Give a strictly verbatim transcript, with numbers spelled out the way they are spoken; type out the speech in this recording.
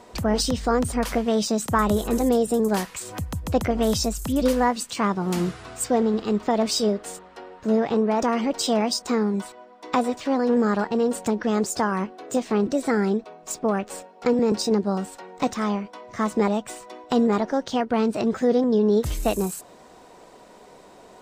where she flaunts her curvaceous body and amazing looks. The curvaceous beauty loves traveling, swimming and photo shoots. Blue and red are her cherished tones. As a thrilling model and Instagram star, different design, sports, unmentionables, attire, cosmetics, and medical care brands including Unique Fitness,